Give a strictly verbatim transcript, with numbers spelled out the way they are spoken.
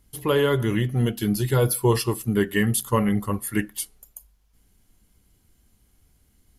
Cosplayer gerieten mit den Sicherheitsvorschriften der Gamescom in Konflikt.